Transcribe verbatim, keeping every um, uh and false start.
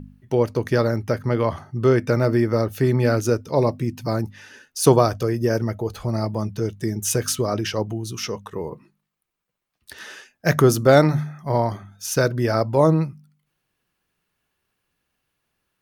portok jelentek meg a Böjte nevével fémjelzett alapítvány szovátai gyermekotthonában történt szexuális abúzusokról. Eközben a Szerbiában